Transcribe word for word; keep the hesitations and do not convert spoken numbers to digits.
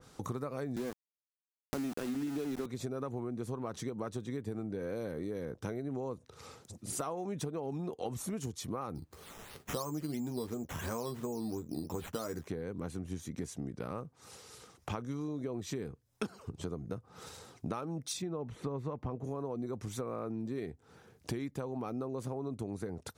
그러다가 이제 한 일, 이 년 이렇게 지나다 보면 이제 서로 맞추게, 맞춰지게 되는데, 예, 당연히 뭐, 싸움이 전혀 없, 없으면 좋지만, 싸움이 좀 있는 것은 자연스러운 뭐, 것이다, 이렇게 말씀드릴 수 있겠습니다. 박유경 씨, 죄송합니다. 남친 없어서 방콕하는 언니가 불쌍한지, 데이트하고 만난 거 사오는 동생,